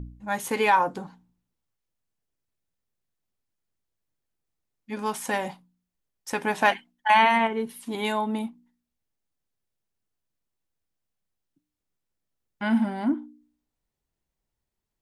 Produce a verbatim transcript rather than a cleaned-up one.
Vai seriado. E você? Você prefere série, filme? Uhum.